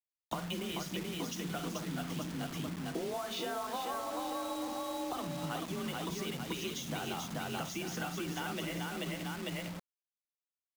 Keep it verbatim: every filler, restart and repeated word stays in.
ini इसमें कुछ रगबत न थी और भाइयों ने उसे बेच डाला। तफसीर सिराजुल नाम में है नाम में है नाम में है